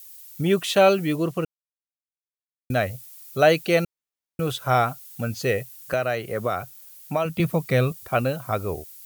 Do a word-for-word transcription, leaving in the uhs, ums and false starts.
म्यूकसाल बिगुरफोरखौ बांहोनाय लाइकेन प्लानट्सहा मोनसे गाराय एबा माल्टीफकेल थानो हागौ।